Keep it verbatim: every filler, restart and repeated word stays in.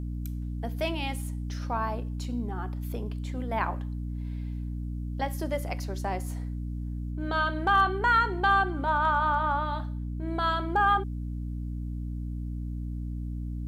The thing is, try to not think too loud. Let's do this exercise. Ma, ma, ma, ma, ma, ma, ma.